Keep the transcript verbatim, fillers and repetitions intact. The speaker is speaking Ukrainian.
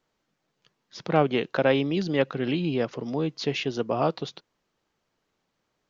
Справді, караїмізм як релігія формується ще за багато століть